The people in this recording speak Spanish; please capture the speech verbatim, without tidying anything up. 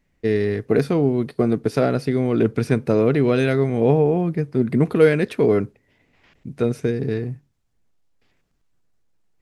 Eh, por eso que cuando empezaban así como el presentador, igual era como, oh, oh, que, esto- que nunca lo habían hecho, weón. Entonces,